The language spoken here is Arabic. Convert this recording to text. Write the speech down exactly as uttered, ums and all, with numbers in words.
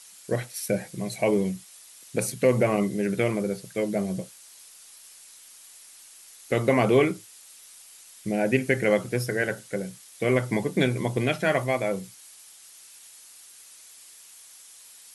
رحت الساحل مع اصحابي برضه. بس بتوع الجامعه مش بتوع المدرسه، بتوع الجامعه بقى. بتوع الجامعه دول، ما دي الفكره بقى، كنت لسه جاي لك في الكلام. تقول لك ما كنت ما كناش نعرف بعض قوي.